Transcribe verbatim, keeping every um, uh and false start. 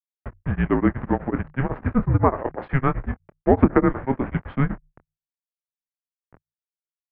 Y la verdad que estuvo buenísima. Así que este es un tema apasionante. Vamos a dejar en las notas del episodio